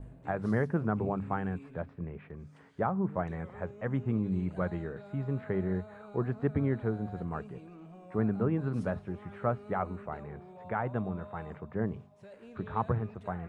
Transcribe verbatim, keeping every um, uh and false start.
As America's number one finance destination, Yahoo Finance has everything you need, whether you're a seasoned trader or just dipping your toes into the market. Join the millions of investors who trust Yahoo Finance to guide them on their financial journey. For comprehensive financial